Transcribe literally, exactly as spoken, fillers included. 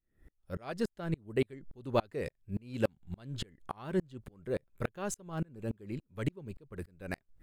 ராஜஸ்தானி உடைகள் பொதுவாக நீலம், மஞ்சள், ஆரஞ்சு போன்ற பிரகாசமான நிறங்களில் வடிவமைக்கப்படுகின்றன.